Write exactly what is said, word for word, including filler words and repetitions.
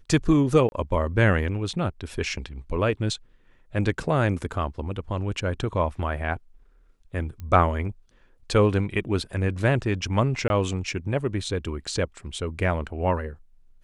Tipu, though a barbarian, was not deficient in politeness, and declined the compliment, upon which I took off my hat, and, bowing, told him it was an advantage Munchausen should never be said to accept from so gallant a warrior.